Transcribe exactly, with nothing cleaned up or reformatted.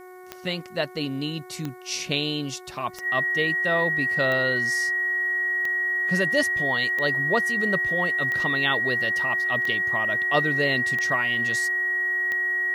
think that they need to change Topps Update, though, because... Because at this point, like, what's even the point of coming out with a Topps Update product other than to try and just